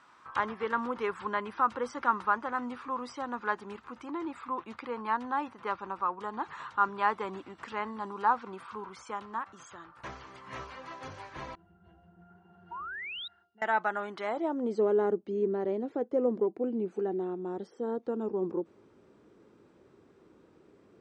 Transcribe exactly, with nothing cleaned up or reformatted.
Any ivelamony dia vonany fampiresaka mivantana amin'ny filoha Rosiana Vladimir Poutine ny filoha Ukrainiana hitadiavana vahaolana amin'ny ady any Ukraine nanolavy ny filoha Rosiana izany. Miarabanao indray ary amin'izao alarobia maraina fa telo amby roapolo ny volana marsa taona roa amby roapolo.